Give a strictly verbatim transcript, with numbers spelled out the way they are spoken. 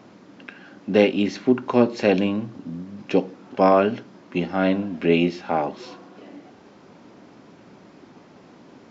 there is food court selling Jokbal behind Bray's house